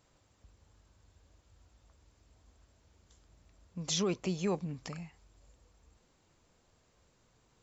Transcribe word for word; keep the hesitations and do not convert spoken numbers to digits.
джой ты ебнутая